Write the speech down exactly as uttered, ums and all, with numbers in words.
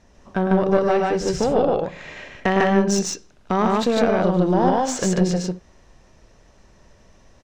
and what their life is for. And after a lot of loss and disappointment,